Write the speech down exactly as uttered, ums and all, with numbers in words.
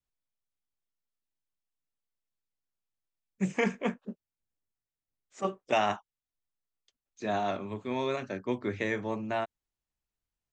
そっか。じゃあ、僕もなんかごく平凡な